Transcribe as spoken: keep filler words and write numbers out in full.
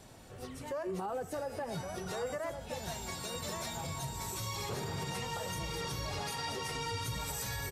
चल माल अच्छा लगता है।